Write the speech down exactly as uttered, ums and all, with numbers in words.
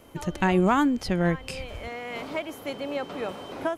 that I run to work. Her istediğimi yapıyorum.